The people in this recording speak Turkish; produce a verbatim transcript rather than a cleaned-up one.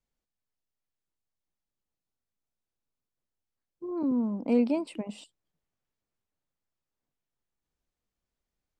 Hmm, ilginçmiş.